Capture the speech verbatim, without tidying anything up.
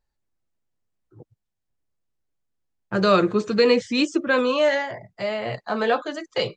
Adoro. Custo-benefício, pra mim, é, é a melhor coisa que tem.